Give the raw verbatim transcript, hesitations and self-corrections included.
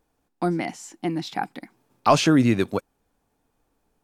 or miss in this chapter? I'll share with you that what